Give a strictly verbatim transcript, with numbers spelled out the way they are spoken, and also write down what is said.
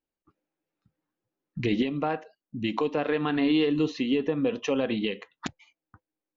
Gehienbat, bikote harremanei heldu zieten bertsolariek.